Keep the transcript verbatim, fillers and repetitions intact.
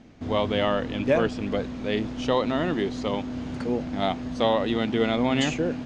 well they are in yeah. person, but they show it in our interviews. So cool. Uh, so you want to do another one here? Sure.